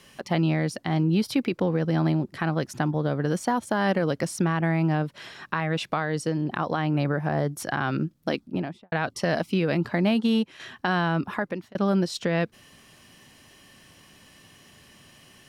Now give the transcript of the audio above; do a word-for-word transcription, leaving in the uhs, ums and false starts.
ten years. And used to, people really only kind of like stumbled over to the South Side or like a smattering of Irish bars in outlying neighborhoods. Um, like, you know, shout out to a few in Carnegie, um, Harp and Fiddle in the Strip.